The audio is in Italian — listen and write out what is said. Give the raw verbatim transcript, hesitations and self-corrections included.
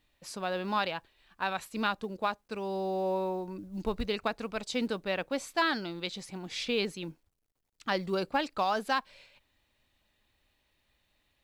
adesso vado a memoria, aveva stimato un quattro, un po' più del quattro per cento per quest'anno, invece siamo scesi al due qualcosa.